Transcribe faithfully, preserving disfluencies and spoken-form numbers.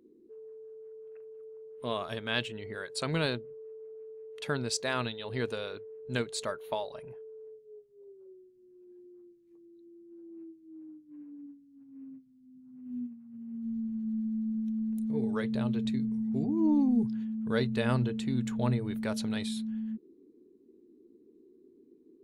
Well, I imagine you hear it. So I'm going to turn this down and you'll hear the notes start falling. Oh, right down to two. Ooh, right down to two twenty. We've got some nice